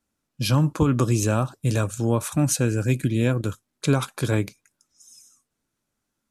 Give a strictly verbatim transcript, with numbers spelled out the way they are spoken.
Jean-Paul Brizard est la voix française régulière de Clark Gregg.